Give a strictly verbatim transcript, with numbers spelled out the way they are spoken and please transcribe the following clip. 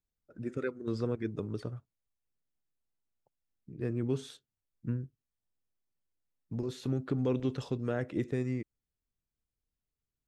دي طريقة منظمة جدا بصراحة. يعني بص. مم. بص ممكن برضو تاخد معاك ايه تاني.